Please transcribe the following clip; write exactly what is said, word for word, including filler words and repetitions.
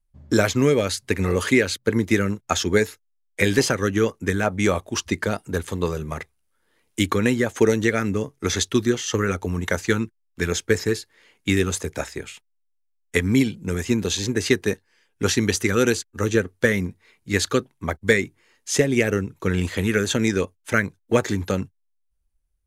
Las nuevas tecnologías permitieron, a su vez, el desarrollo de la bioacústica del fondo del mar, y con ella fueron llegando los estudios sobre la comunicación de los peces y de los cetáceos. En mil novecientos sesenta y siete, los investigadores Roger Payne y Scott McVeigh se aliaron con el ingeniero de sonido Frank Watlington